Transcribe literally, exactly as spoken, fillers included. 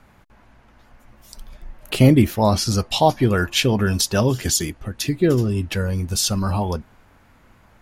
Candy floss is a popular children's delicacy, particularly during the summer holidays.